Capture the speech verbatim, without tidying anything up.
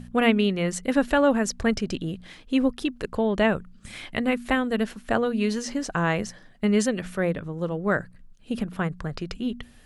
What I mean is, if a fellow has plenty to eat, he will keep the cold out. And I've found that if a fellow uses his eyes and isn't afraid of a little work, he can find plenty to eat.